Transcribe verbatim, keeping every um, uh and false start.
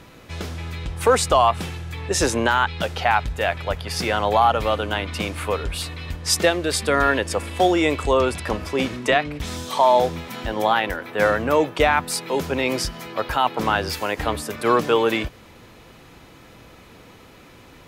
First off, this is not a cap deck like you see on a lot of other nineteen footers. Stem to stern, it's a fully enclosed complete deck, hull, and liner. There are no gaps, openings, or compromises when it comes to durability